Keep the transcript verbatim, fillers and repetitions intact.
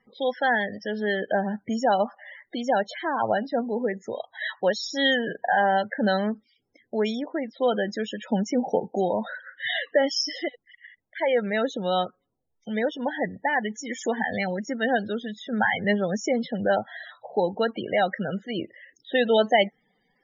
做饭就是呃比较比较差，完全不会做。我是呃可能唯一会做的就是重庆火锅，但是它也没有什么没有什么很大的技术含量，我基本上都是去买那种现成的火锅底料，可能自己最多在